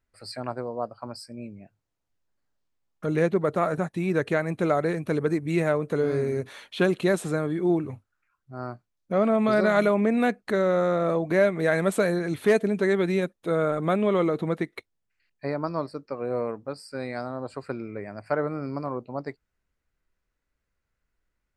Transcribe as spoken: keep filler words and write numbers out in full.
فالصيانة هتبقى بعد خمس سنين يعني. اللي هي تبقى تع- تحت ايدك، يعني انت اللي عارف، انت اللي بادئ بيها، وانت اللي امم. شايل كياسه زي ما بيقولوا. اه. لو انا ما بالظبط. انا لو منك آه، وجام يعني مثلا الفيات اللي انت جايبها ديت آه، مانوال ولا اوتوماتيك؟ هي مانوال ست غيار بس، يعني انا بشوف ال... يعني الفرق بين المانوال والاوتوماتيك